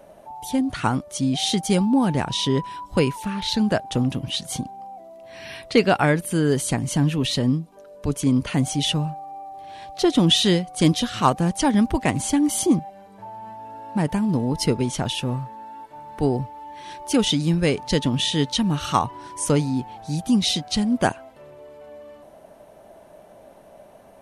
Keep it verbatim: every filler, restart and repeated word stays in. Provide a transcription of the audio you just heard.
天堂及世界末了时会发生的种种事情。这个儿子想象入神，不禁叹息说，这种事简直好的叫人不敢相信。麦当奴却微笑说，不，就是因为这种事这么好，所以一定是真的。